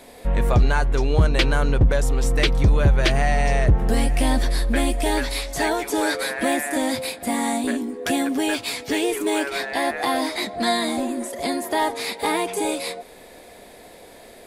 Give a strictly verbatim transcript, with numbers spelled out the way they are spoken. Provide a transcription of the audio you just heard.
If I'm not the one, then I'm the best mistake you ever had. Break up, make up, total waste of time. Can we please make up our minds and stop acting